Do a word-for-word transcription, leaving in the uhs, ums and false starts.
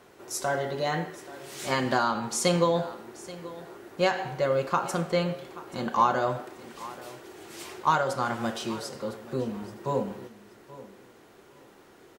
Start it again. And um, single. Yep, there we caught something. And auto. Auto's not of much use. It goes boom, boom.